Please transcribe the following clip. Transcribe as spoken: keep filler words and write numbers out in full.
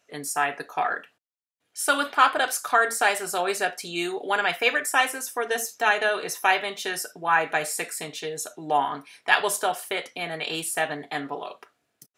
inside the card. So with Pop It Up's card size is always up to you. One of my favorite sizes for this die though is five inches wide by six inches long. That will still fit in an A seven envelope.